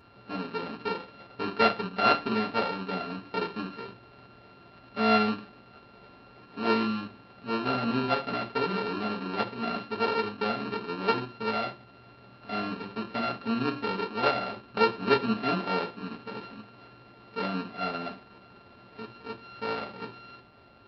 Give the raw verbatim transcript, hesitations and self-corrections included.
And again, so we've got the document what we've done for the future. And we, we're going to move up in our code, we're going to be recognized for what we've done, get rewarded for that. And if we cannot communicate it well, both written and oral communication, then uh, it's, it's, uh, it's